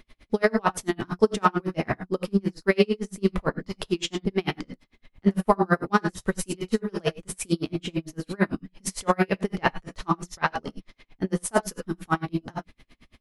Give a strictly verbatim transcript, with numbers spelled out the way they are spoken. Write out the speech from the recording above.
Lawyer Watson and Uncle John were there, looking as grave as the important occasion demanded, and the former at once proceeded to relate the scene in James's room, his story of the death of Thomas Bradley, and the subsequent finding of